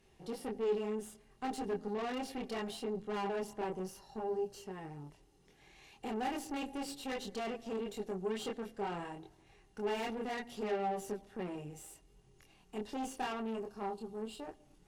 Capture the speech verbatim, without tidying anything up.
disobedience unto the glorious redemption brought us by this holy child. And let us make this church dedicated to the worship of God, glad with our carols of praise. And please follow me in the call to worship.